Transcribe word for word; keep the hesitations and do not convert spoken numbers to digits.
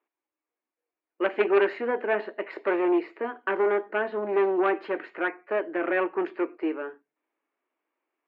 La figuració de traç expressionista ha donat pas a un llenguatge abstracte d'arrel constructiva.